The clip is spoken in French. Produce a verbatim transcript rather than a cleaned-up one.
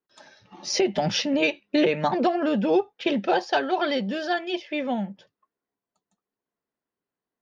C'est enchaîné, les mains dans le dos, qu'il passe alors les deux années suivantes.